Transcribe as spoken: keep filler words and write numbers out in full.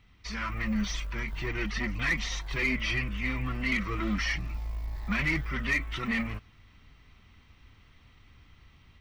I'm in a speculative next stage in human evolution. Many predict an imminent